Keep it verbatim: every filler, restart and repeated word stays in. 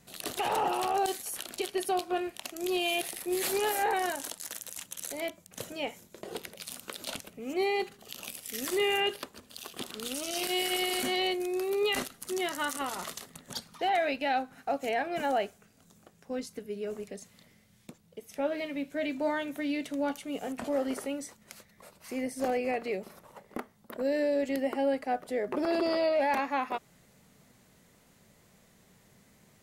Oh, let's get this open. Yeah, yeah, yeah, yeah, yeah, yeah, haha. There we go. Okay, I'm gonna like pause the video because it's probably gonna be pretty boring for you to watch me untwirl these things. See, this is all you gotta do. Blue to the helicopter. Blue, ah, ha, ha.